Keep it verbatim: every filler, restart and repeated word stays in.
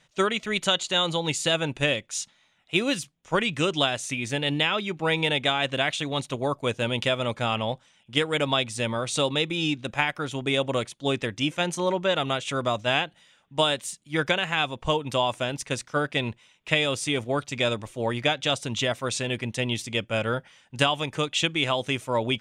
thirty-three touchdowns, only seven picks. He was pretty good last season, and now you bring in a guy that actually wants to work with him in Kevin O'Connell, get rid of Mike Zimmer, so maybe the Packers will be able to exploit their defense a little bit. I'm not sure about that, but you're going to have a potent offense because Kirk and K O C have worked together before. You got Justin Jefferson, who continues to get better. Dalvin Cook should be healthy for a week